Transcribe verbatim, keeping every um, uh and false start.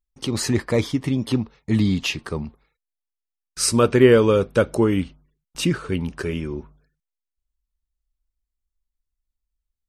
слегка хитреньким личиком. Смотрела такой тихонькою.